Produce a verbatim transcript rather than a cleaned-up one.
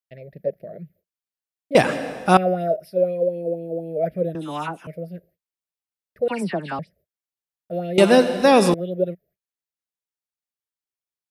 planning to bid for him. Yeah. Uh, so I put in a lot. Which was it? Twenty-seven dollars. Uh, yeah, that that was a little bit of